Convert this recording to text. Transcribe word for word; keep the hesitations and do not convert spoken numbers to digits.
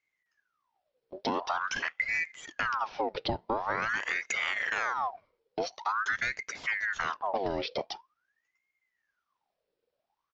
Der Dentalplatz angefugte uralte Raum ist um direkte Fenster beleuchtet.